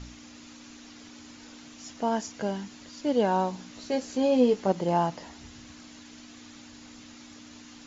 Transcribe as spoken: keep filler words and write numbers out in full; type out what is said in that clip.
Спасская, сериал, все серии подряд.